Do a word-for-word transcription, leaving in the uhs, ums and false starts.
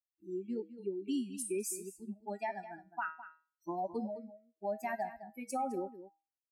也有有利于学习不同国家的文化和不同国家的同学交流。